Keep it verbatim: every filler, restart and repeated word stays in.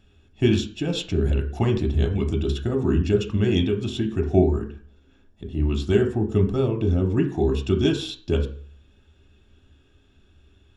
His gesture had acquainted him with the discovery just made of the secret hoard, and he was therefore compelled to have recourse to this des-